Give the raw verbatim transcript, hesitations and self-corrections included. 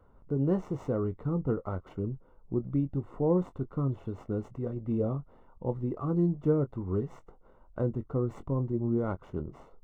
The necessary counteraction would be to force to consciousness the idea of the uninjured wrist and the corresponding reactions.